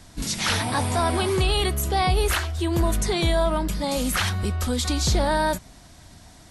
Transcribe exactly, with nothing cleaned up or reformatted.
I thought we needed space. You moved to your own place. We pushed each other.